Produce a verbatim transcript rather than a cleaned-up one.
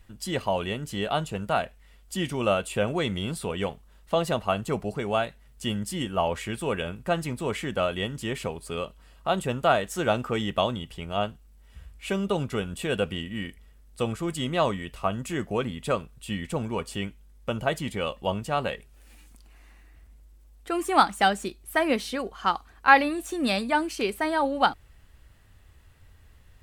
系好连结安全带，记住了全为民所用，方向盘就不会歪，谨记老实做人、干净做事的廉洁守则，安全带自然可以保你平安。生动准确的比喻，总书记妙语谈治国理政，举重若轻。本台记者王佳磊。中新网消息，三月十五号，二零一七年央视三幺五晚